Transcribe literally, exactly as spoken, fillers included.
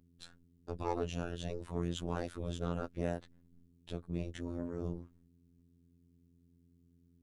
Apologizing for his wife who was not up yet, took me to her room.